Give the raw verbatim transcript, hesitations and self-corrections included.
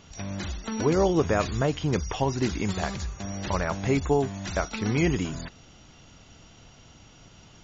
We're all about making a positive impact on our people, our community,